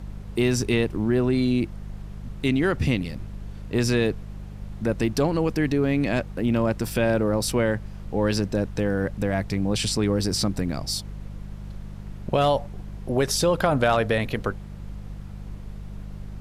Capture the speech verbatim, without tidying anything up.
is it really, in your opinion, is it that they don't know what they're doing at, you know, at the Fed or elsewhere, or is it that they're they're acting maliciously, or is it something else? Well, with Silicon Valley Bank in particular,